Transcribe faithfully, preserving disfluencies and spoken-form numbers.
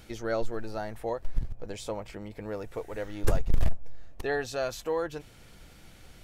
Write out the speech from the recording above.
these rails were designed for, but there's so much room you can really put whatever you like in there. There's uh, storage and